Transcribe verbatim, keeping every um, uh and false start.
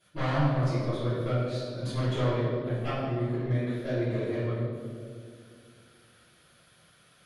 My aunt actually got away first, and to my joy, I fancied we could make fairly good headway.